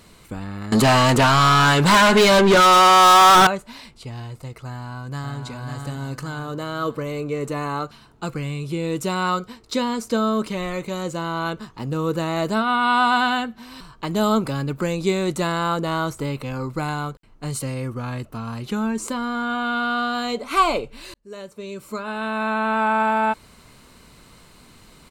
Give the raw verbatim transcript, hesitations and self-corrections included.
Friends and I'm happy I'm yours. Just a clown now, just a clown, I'll bring you down, I'll bring you down. Just don't care cause I'm, I know that I'm, I know I'm gonna bring you down. Now stick around and stay right by your side. Hey, let's be friends.